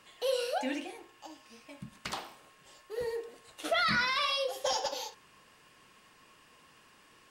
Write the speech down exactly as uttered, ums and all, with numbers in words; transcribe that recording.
Do it again. Okay.